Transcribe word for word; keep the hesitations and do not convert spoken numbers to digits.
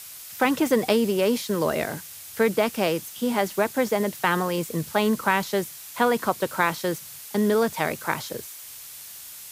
Frank is an aviation lawyer. For decades, he has represented families in plane crashes, helicopter crashes, and military crashes.